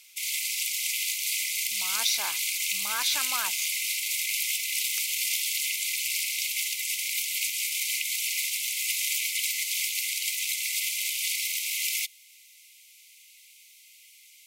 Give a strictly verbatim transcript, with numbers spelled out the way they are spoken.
Маша, Маша, мать.